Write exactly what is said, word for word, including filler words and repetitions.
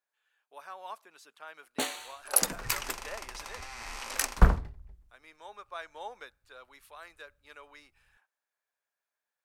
Well, how often is the time of need? Well, every day, isn't it? I mean, moment by moment, uh, we find that, you know, we